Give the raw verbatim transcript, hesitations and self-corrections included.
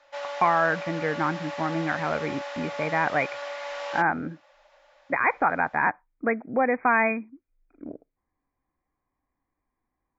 are gender non-conforming, or however you, you say that. Like, um, I've thought about that. Like, what if I,